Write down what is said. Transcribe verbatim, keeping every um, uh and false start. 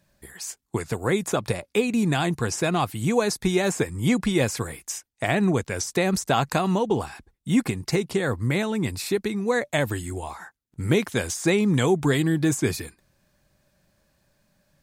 With rates up to eighty-nine percent off U S P S and U P S rates. And with the Stamps dot com mobile app, you can take care of mailing and shipping wherever you are. Make the same no-brainer decision.